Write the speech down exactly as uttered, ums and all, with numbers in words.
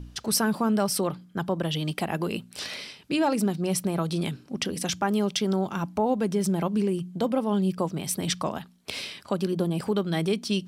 San Juan del Sur na pobreží Nikaraguji. Bývali sme v miestnej rodine, učili sa španielčinu a po obede sme robili dobrovoľníkov v miestnej škole. Chodili do nej chudobné deti,